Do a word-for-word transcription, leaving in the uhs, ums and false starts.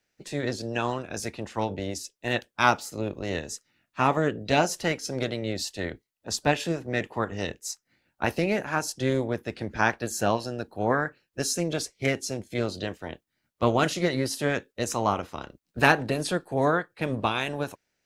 two is known as a control beast, and it absolutely is. However, it does take some getting used to, especially with mid-court hits. I think it has to do with the compacted cells in the core. This thing just hits and feels different. But once you get used to it, it's a lot of fun. That denser core combined with